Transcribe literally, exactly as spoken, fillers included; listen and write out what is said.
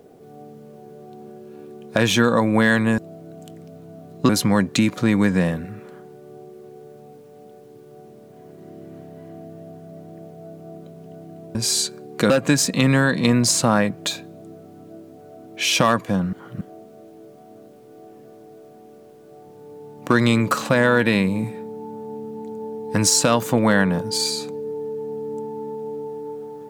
As your awareness lives more deeply within, let this inner insight sharpen, bringing clarity and self-awareness